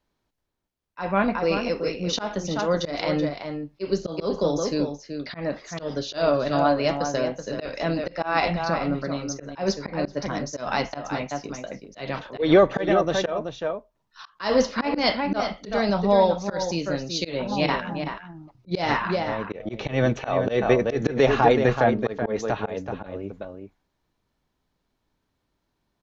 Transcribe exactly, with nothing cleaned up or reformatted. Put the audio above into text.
Ironically, Ironically it, we, we shot this we in shot Georgia, this in Georgia, and, and it was the locals, was the locals who, who kind of stole the show in a lot of the episodes. So the, um, the guy, I don't remember names because I was pregnant at the time, so I, that's my excuse. I don't. Were you pregnant on the show? On the show? I was pregnant, pregnant the, during the during whole the first season first shooting. Oh, yeah, yeah, yeah, yeah. yeah. You can't even tell. They they they, they, they hide. They find like ways to hide the belly.